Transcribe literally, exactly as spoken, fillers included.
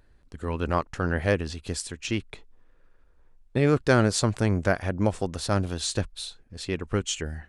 The girl did not turn her head as he kissed her cheek. Then he looked down at something that had muffled the sound of his steps as he had approached her.